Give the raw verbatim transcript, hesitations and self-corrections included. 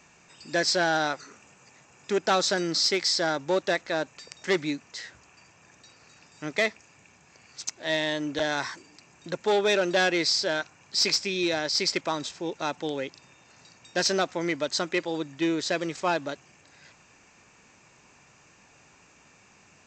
That's a two thousand six uh, Bowtech uh, Tribute. Okay, and uh, the pull weight on that is uh, sixty pounds full, uh, pull weight. That's enough for me, but some people would do seventy-five, but